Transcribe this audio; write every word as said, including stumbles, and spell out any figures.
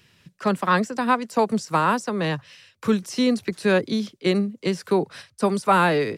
konference, der har vi Torben Svare, som er politiinspektør i N S K. Torben Svare,